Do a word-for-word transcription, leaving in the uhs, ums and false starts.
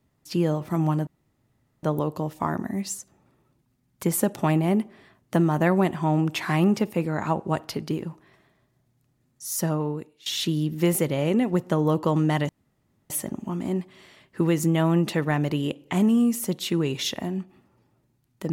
steal from one of the local farmers. Disappointed, the mother went home trying to figure out what to do. So she visited with the local medicine woman who was known to remedy any situation.